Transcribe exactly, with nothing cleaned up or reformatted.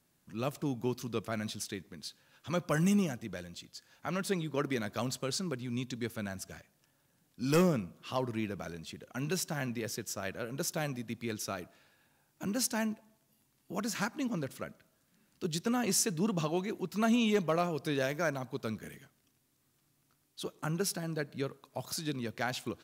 love to go through the financial statements. हमें पढ़नी नहीं आती balance sheets. I'm not saying you got to be an accounts person, but you need to be a finance guy. Learn how to read a balance sheet. Understand the asset side, or understand the D P L side. Understand what is happening on that front. तो जितना इससे दूर भागोगे उतना ही ये बड़ा होते जाएगा और आपको तंग करेगा. So understand that your oxygen, your cash flow.